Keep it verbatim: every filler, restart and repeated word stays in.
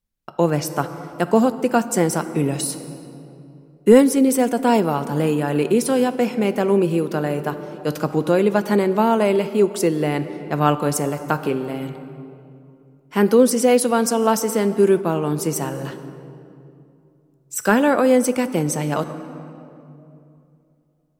ovesta ja kohotti katseensa ylös. Yön siniseltä taivaalta leijaili isoja pehmeitä lumihiutaleita, jotka putoilivat hänen vaaleille hiuksilleen ja valkoiselle takilleen. Hän tunsi seisovansa lasisen pyrypallon sisällä. Skylar ojensi kätensä ja otti